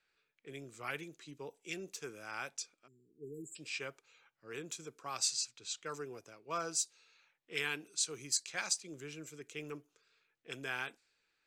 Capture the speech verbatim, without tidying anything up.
and inviting people into that relationship or into the process of discovering what that was. And so he's casting vision for the kingdom, and that